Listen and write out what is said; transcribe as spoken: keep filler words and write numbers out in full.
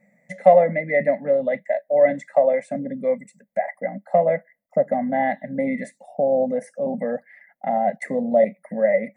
color, maybe I don't really like that orange color, so I'm going to go over to the background color, click on that, and maybe just pull this over uh, to a light gray.